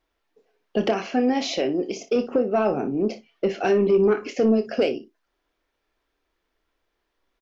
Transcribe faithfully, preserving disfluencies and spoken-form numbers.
The definition is equivalent if only maximally clear.